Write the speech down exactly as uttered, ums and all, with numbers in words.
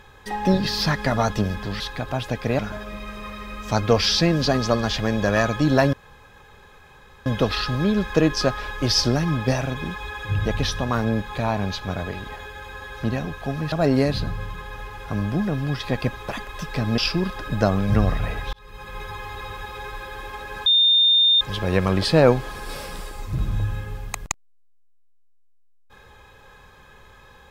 Qui s'ha acabat impuls capaç de crear? Fa dos-cents anys del naixement de Verdi, l'any dos mil tretze és l'any Verdi i aquest home encara ens meravella. Mireu com és la bellesa amb una música que pràcticament surt del no-res. Ens veiem al Liceu.